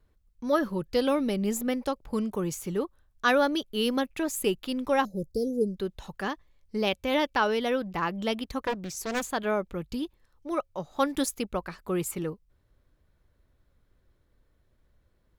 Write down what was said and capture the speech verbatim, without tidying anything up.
মই হোটেলৰ মেনেজমেণ্টক ফোন কৰিছিলো আৰু আমি এইমাত্ৰ চেক ইন কৰা হোটেল ৰুমটোত থকা লেতেৰা টাৱেল আৰু দাগ লাগি থকা বিছনাচাদৰৰ প্ৰতি মোৰ অসন্তুষ্টি প্ৰকাশ কৰিছিলোঁ।